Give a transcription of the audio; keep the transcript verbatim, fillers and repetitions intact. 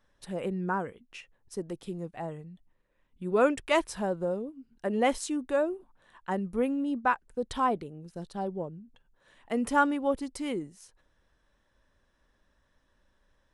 her in marriage, said the king of Erin. You won't get her, though, unless you go and bring me back the tidings that I want, and tell me what it is.